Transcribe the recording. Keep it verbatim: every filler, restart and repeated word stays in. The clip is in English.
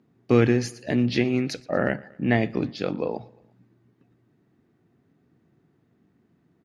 Buddhists and Jains are negligible.